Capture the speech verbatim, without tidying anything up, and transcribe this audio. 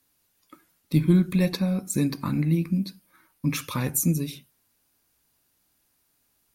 Die Hüllblätter sind anliegend und spreizen sich.